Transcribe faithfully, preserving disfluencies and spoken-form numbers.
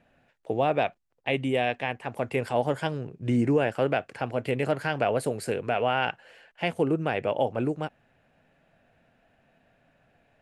ผมว่าแบบไอเดียการทำคอนเทนต์เขาค่อนข้างดีด้วยเขาแบบทำคอนเทนต์ที่ค่อนข้างแบบว่าส่งเสริมแบบว่าให้คนรุ่นใหม่แบบออกมาลุกมา